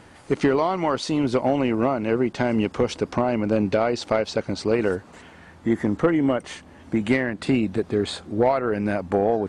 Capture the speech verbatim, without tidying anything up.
If your lawnmower seems to only run every time you push the prime and then dies five seconds later, you can pretty much be guaranteed that there's water in that bowl.